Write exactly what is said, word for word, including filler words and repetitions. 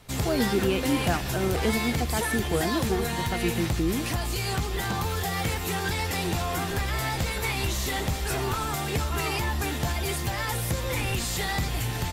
Oi, diria. Então, eu já vim pra cá há cinco anos, né? Vou fazer um tempinho.